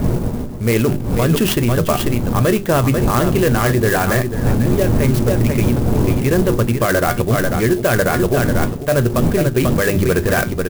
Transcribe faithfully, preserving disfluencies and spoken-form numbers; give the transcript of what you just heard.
மேலும் மஞ்சுஸ்ரீ தபா அமெரிக்காவின் ஆங்கில நாளிதழான நியூயார்க் டைம்ஸ் பத்திரிகையின் சிறந்த பதிப்பாளராகவும் எழுத்தாளராகவும் தனது பங்களிப்பை வழங்கி வருகிறார்.